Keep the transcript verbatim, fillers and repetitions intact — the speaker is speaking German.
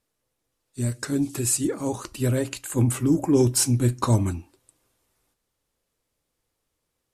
Er könnte sie auch direkt vom Fluglotsen bekommen.